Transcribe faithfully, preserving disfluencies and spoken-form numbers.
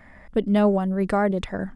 but no one regarded her.